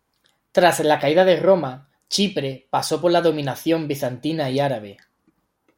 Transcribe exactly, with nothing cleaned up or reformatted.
Tras la caída de Roma, Chipre pasó por la dominación bizantina y árabe.